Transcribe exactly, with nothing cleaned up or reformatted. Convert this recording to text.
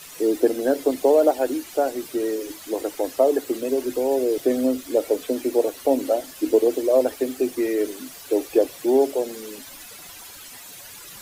eh, terminar con todas las aristas y que los responsables, primero que todo, tengan la sanción que corresponda, y por otro lado la gente que, que actuó con